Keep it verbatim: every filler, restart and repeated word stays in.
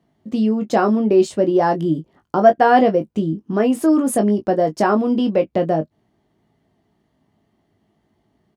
ಪಾರ್ವತಿಯು ಚಾಮುಂಡೇಶ್ವರಿಯಾಗಿ ಅವತಾರವೆತ್ತಿ ಮೈಸೂರು ಸಮೀಪದ ಚಾಮುಂಡಿ ಬೆಟ್ಟದ